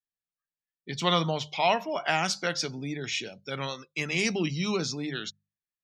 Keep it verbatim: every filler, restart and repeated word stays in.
It's one of the most powerful aspects of leadership that will enable you as leaders